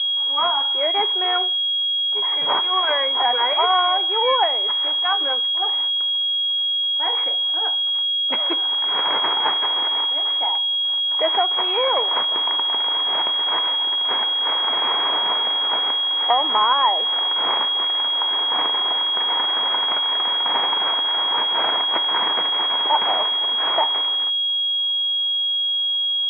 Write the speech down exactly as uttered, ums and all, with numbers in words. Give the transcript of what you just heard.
What? Hear this, Mel? This is yours, That's right? all yours. You go, Mel. What? What is it? Huh? What's that? That's all for you. Oh, my. Uh-oh.